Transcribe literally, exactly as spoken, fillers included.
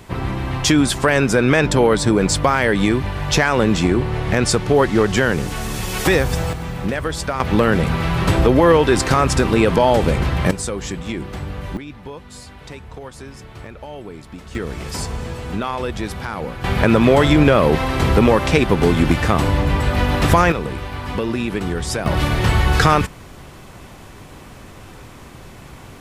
Choose friends and mentors who inspire you, challenge you, and support your journey. Fifth, never stop learning. The world is constantly evolving, and so should you. Read books, take courses, and always be curious. Knowledge is power, and the more you know, the more capable you become. Finally, believe in yourself. Conf-